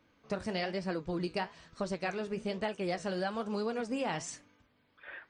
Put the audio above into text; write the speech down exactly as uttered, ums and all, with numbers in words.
Director General de Salud Pública, José Carlos Vicente, al que ya saludamos. Muy buenos días.